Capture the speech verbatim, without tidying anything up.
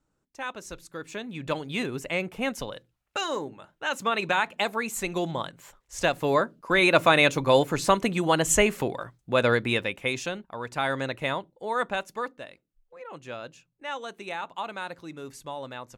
Tap a subscription you don't use and cancel it. Boom! That's money back every single month. Step four, create a financial goal for something you want to save for, whether it be a vacation, a retirement account, or a pet's birthday. We don't judge. Now let the app automatically move small amounts of